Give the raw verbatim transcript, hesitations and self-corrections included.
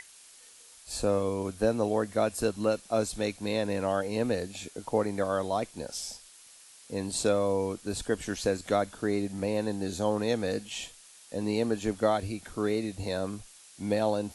So then the Lord God said, let us make man in our image according to our likeness. And so the scripture says God created man in his own image. In the image of God he created him. Male and